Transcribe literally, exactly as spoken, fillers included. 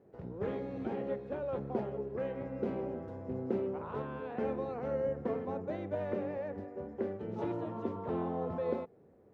Ring, magic telephone, ring. I haven't heard from my baby. She said she called me.